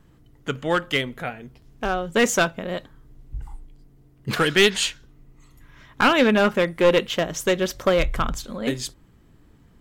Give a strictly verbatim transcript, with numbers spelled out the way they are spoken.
The board game kind. Oh, they suck at it. Cribbage? I don't even know if they're good at chess. They just play it constantly. They just